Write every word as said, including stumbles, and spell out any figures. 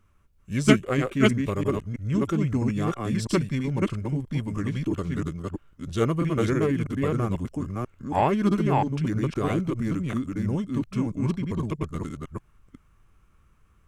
Z ஐக்கியத்தின் பரபரப்பு new Caledonia, Easter தீவு மற்றும் நோவு தீவுகளில் தொடர்கிறது. ஜனவரி இரண்டாயிரத்தி பதினான்குக்குள் ஆயிரத்தி நானூற்றி எண்பத்தி ஐந்து பேருக்கு நோய் தொற்று உறுதிப்படுத்தப்பட்டது.